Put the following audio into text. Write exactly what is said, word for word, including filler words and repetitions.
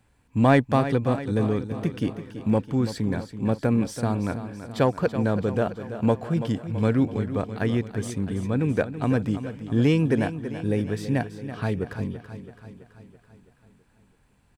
ꯃꯥꯏꯄꯥꯛꯂꯕ ꯂꯂꯣꯜ ꯏꯇꯤꯛꯀꯤ ꯃꯄꯨꯁꯤꯡꯅ ꯃꯇꯝ ꯁꯥꯡꯅ ꯆꯥꯎꯈꯠꯅꯕꯗ ꯃꯈꯣꯏꯒꯤ ꯃꯔꯨꯑꯣꯏꯕ ꯑꯌꯦꯠꯄꯁꯤꯡꯒꯤ ꯃꯅꯨꯡꯗ ꯑꯃꯗꯤ ꯂꯦꯡꯗꯅ ꯂꯩꯕꯁꯤꯅ ꯍꯥꯏꯕ ꯈꯪꯏ꯫